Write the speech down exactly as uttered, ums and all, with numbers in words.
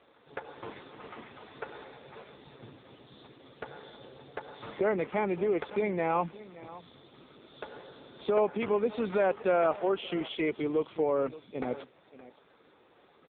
Starting to kind of do its thing now. So people, this is that uh, horseshoe shape we look for in a